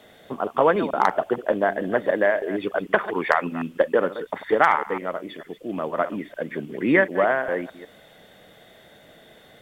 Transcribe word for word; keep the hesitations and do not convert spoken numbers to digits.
القوانين. أعتقد أن المسألة يجب أن تخرج عن دائرة الصراع بين رئيس الحكومة ورئيس الجمهورية و